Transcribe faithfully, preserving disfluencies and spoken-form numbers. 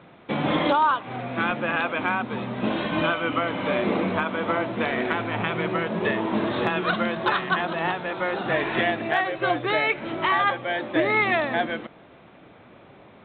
Stop. Happy, happy, happy. Happy birthday. Happy birthday. Happy, happy birthday. Happy birthday. Happy, happy birthday, Jen. Happy birthday. Happy birthday. Happy birthday.